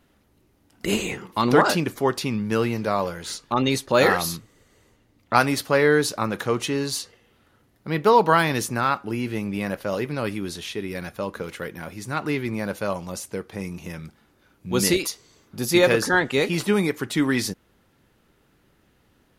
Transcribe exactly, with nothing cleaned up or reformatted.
Damn. On thirteen what? to fourteen million dollars on these players. Um, on these players, on the coaches. I mean, Bill O'Brien is not leaving the N F L, even though he was a shitty N F L coach right now. He's not leaving the N F L unless they're paying him. Was mint. he? Does he have a current gig? He's doing it for two reasons.